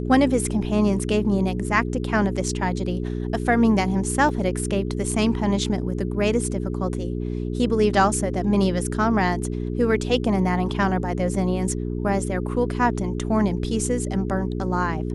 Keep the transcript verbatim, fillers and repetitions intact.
One of his companions gave me an exact account of this tragedy, affirming that himself had escaped the same punishment with the greatest difficulty. He believed also that many of his comrades, who were taken in that encounter by those Indians, were as their cruel captain torn in pieces and burnt alive.